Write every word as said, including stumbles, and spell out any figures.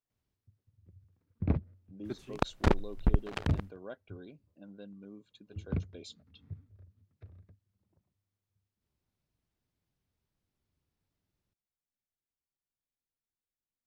These folks were located in the rectory and then moved to the church basement.